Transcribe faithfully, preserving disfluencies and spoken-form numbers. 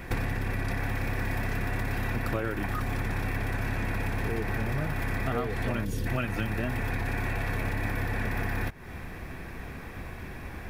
The clarity. The camera? Uh-huh. When it's, when it's zoomed in.